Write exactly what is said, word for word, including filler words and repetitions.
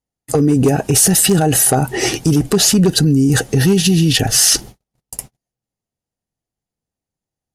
Oméga et Saphir Alpha, il est possible d'obtenir Regigijas.